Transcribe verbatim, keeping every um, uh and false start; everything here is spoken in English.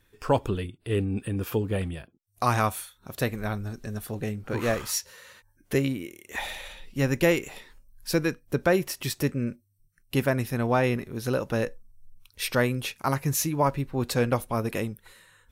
properly in, in the full game yet? I have. I've taken it down in the, in the full game, but yeah, it's the yeah the gate. So the the beta just didn't give anything away, and it was a little bit strange. And I can see why people were turned off by the game.